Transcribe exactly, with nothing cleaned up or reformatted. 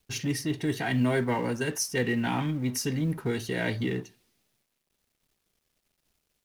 schließlich durch einen Neubau ersetzt, der den Namen Vizelin-Kirche erhielt.